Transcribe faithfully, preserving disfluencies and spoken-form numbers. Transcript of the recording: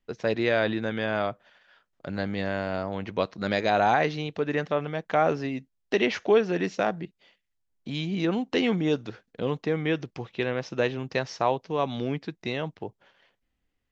Eu estaria ali na minha, na minha, onde boto, na minha garagem e poderia entrar na minha casa e teria as coisas ali, sabe? E eu não tenho medo. Eu não tenho medo porque na minha cidade não tem assalto há muito tempo.